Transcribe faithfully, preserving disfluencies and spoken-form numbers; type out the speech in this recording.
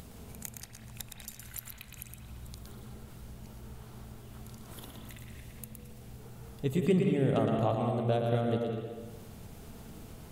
If you can hear um, talking in the background, it